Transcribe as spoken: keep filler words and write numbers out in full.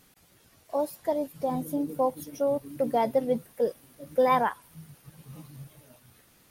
Oscar is dancing foxtrot together with Clara.